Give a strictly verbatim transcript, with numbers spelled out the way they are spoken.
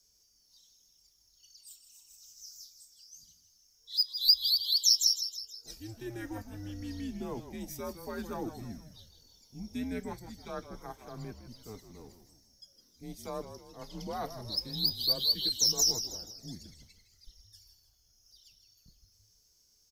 Aqui não tem negócio de mimimi não, quem sabe faz ao vivo. Não tem negócio de estar com rachamento de canto não. Quem sabe arrumar, quem não sabe fica só na vontade. Cuida.